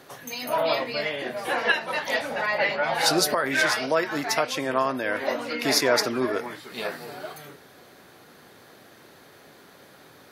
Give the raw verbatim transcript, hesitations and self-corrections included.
So this part, he's just lightly touching it on there in case he has to move it. Yeah.